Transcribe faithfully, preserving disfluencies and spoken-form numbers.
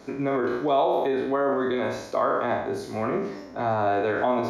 Number twelve is where we're going to start at this morning. Uh, they're on the